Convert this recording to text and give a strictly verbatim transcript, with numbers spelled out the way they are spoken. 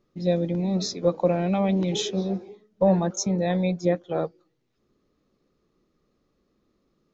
bya buri munsi bakorana n'abanyeshuri bo mu matsinda ya Media Club